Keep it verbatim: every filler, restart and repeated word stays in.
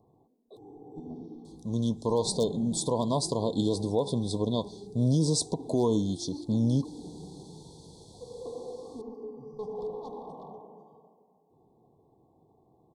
Мені просто строго-настрого, і я здивувався, мені забороняли ні заспокоюючих, ні...